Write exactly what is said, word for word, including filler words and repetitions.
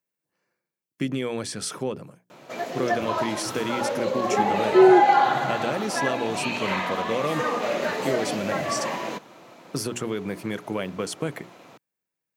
Піднімемося сходами. Пройдемо крізь старі скрипучі двері. А далі слабо освітленим коридором. І ось ми на місці. З очевидних міркувань безпеки